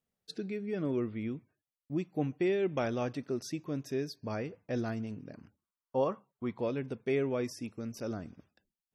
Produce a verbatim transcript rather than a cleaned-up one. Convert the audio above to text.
to give you an overview, we compare biological sequences by aligning them, or we call it the pairwise sequence alignment.